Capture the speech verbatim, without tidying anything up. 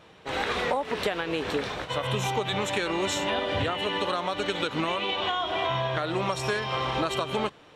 όπου και αν ανήκει. Σε αυτούς τους σκοτεινούς καιρούς, οι άνθρωποι των γραμμάτων και των τεχνών καλούμαστε να σταθούμε